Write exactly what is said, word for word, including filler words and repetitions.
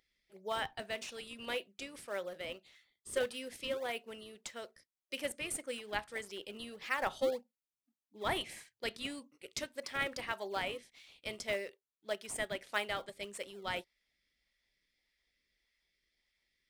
what eventually you might do for a living. So do you feel like when you took, because basically you left R I S D and you had a whole life, like you took the time to have a life and to, like you said, like find out the things that you like.